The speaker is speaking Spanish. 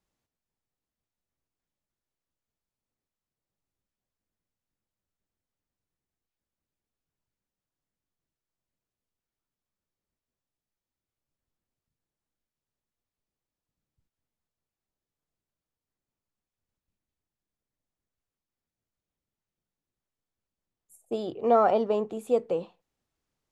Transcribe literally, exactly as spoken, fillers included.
Sí, no, el veintisiete.